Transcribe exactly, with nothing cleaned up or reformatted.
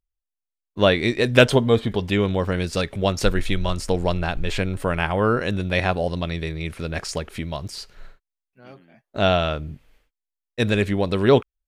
Like, it, it, that's what most people do in Warframe, is like once every few months they'll run that mission for an hour, and then they have all the money they need for the next like few months. Okay. Um, and then if you want the real